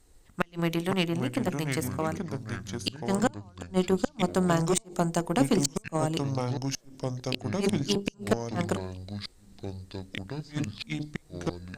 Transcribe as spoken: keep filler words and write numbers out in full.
మళ్ళీ మిడిల్లో నీడిల్ని కిందకి దించేసుకోవాలి. ఈ విధంగా ఆల్టర్నేటివ్గా మొత్తం మ్యాంగో షేప్ అంతా కూడా ఫిల్ చేసుకోవాలి. ఈ పింక్